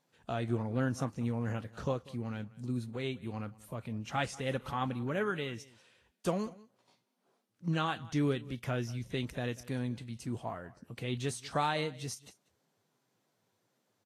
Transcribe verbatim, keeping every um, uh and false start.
Uh, if you want to learn something, you want to learn how to cook, you want to lose weight, you want to fucking try stand-up comedy, whatever it is, don't not do it because you think that it's going to be too hard, okay? Just try it. Just